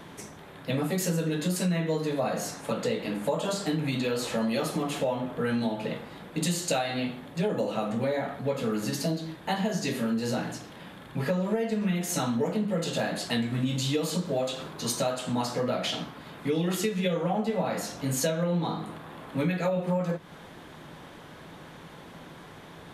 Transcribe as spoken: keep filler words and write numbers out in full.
Imafix has a Bluetooth-enabled device for taking photos and videos from your smartphone remotely. It is tiny, durable hardware, water-resistant, and has different designs. We have already made some working prototypes, and we need your support to start mass production. You will receive your own device in several months. We make our product